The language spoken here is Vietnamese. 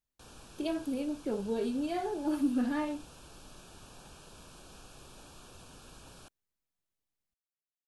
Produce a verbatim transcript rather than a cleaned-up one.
Thì em thấy nó kiểu vừa ý nghĩa vừa hay.